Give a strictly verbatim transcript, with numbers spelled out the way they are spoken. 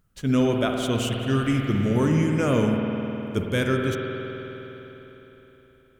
To know about Social Security, the more you know, the better.